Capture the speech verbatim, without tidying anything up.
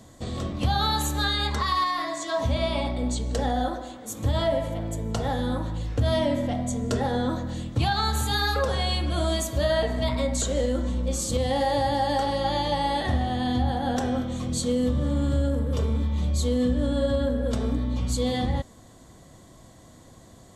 Your smile as your hair and your glow is perfect to know, perfect to know. You're so able, it's perfect and true. It's true, true, true, true.